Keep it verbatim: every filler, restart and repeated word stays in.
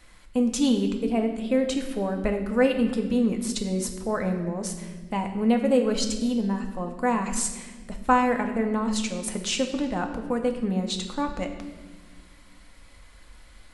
Indeed, it had heretofore been a great inconvenience to these poor animals that, whenever they wished to eat a mouthful of grass, the fire out of their nostrils had shriveled it up before they could manage to crop it.